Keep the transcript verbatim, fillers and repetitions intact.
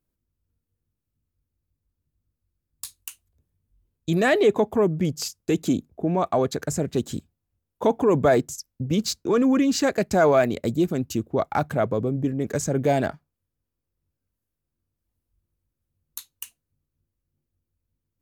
Ina ne Cockroach Beach take kuma a wace ƙasar take? Cockroach Beach wani wurin shaƙatawa ne a gefen teku a Accra, babban birnin ƙasar Ghana.